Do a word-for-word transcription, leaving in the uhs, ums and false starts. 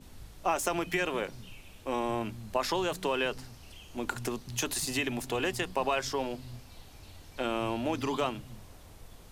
А, самый первый. Э, пошел я в туалет. Мы как-то вот что-то сидели мы в туалете по-большому. Э, мой друган